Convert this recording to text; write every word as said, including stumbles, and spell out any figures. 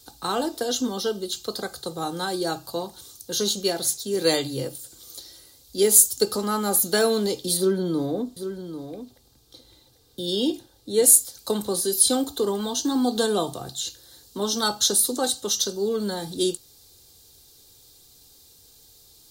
ale też może być potraktowana jako rzeźbiarski relief. Jest wykonana z wełny i z lnu, z lnu i jest kompozycją, którą można modelować. Można przesuwać poszczególne jej